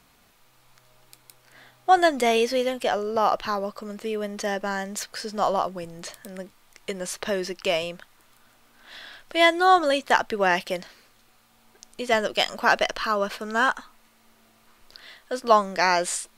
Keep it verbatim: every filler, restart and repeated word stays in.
One of them days where you don't get a lot of power coming through your wind turbines because there's not a lot of wind in the in the supposed game. But yeah, normally that'd be working. You'd end up getting quite a bit of power from that, as long as